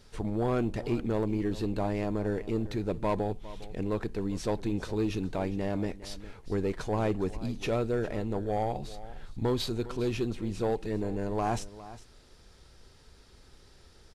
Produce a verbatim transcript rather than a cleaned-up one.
from one to eight millimeters in diameter into the bubble and look at the resulting collision dynamics where they collide with each other and the walls. Most of the collisions result in an elastic